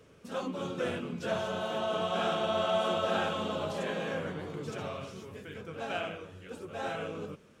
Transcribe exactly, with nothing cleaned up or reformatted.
Tumbling down.